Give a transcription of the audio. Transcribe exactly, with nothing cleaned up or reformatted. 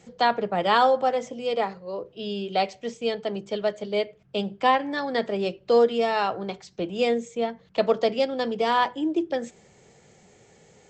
está preparado para ese liderazgo y la expresidenta Michelle Bachelet encarna una trayectoria, una experiencia que aportarían una mirada indispensable